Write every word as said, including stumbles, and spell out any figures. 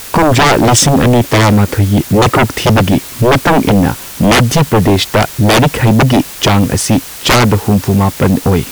ꯀꯨꯝꯖꯥ ꯂꯤꯁꯤꯡ ꯑꯅꯤ ꯇꯔꯥꯃꯥꯊꯣꯏꯒꯤ ꯃꯀꯣꯛ ꯊꯤꯕꯒꯤ ꯃꯇꯨꯡ ꯏꯟꯅ ꯃꯙ꯭ꯌ ꯄ꯭ꯔꯗꯦꯁꯇ ꯂꯥꯏꯔꯤꯛ ꯍꯩꯕꯒꯤ ꯆꯥꯡ ꯑꯁꯤ ꯆꯥꯗ ꯍꯨꯝꯐꯨ ꯃꯥꯄꯟ ꯑꯣꯏ꯫